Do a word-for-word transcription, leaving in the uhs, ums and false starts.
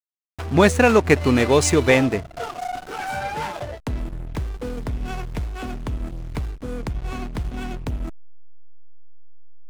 Muestra lo que tu negocio vende.